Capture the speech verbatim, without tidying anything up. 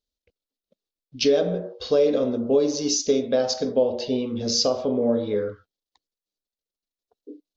Jebb played on the Boise State basketball team his sophomore year.